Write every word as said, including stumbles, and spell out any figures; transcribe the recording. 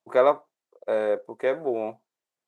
Porque ela é, porque é bom.